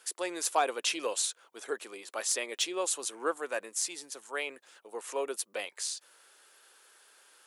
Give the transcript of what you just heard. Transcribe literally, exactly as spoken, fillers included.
Explain this fight of Achilos with Hercules by saying Achilos was a river that in seasons of rain overflowed its banks.